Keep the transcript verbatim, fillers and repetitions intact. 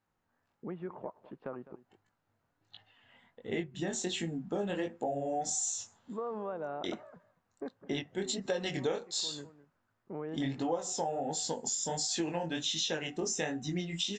Oui, je crois, Chicharito. Eh bien, c'est une bonne réponse. Bon, voilà. Et, et petite anecdote, Oui. il doit son, son, son surnom de Chicharito, c'est un diminutif